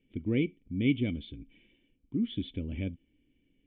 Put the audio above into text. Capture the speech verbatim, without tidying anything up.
The great Mae Jemison. Bruce is still ahead.